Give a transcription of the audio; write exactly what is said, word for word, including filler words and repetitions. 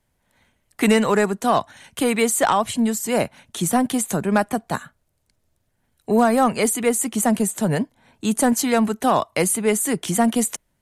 그는 올해부터 케이비에스 아홉 시 뉴스의 기상캐스터를 맡았다. 오하영 에스비에스 기상캐스터는 이천칠 년부터 에스비에스 기상캐스터